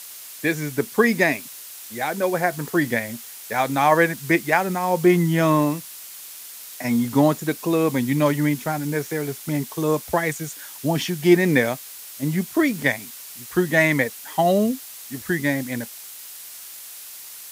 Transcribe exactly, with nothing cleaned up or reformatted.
This is the pregame. Y'all know what happened pregame. Y'all done already been, y'all done all been young, and you going to the club, and you know you ain't trying to necessarily spend club prices once you get in there, and you pregame. You pregame at home. You pregame in the